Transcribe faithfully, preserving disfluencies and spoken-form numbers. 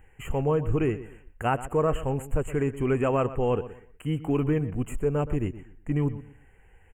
সময় ধরে কাজ করা সংস্থা ছেড়ে চলে যাওয়ার পর কি করবেন বুঝতে না পেরে তিনি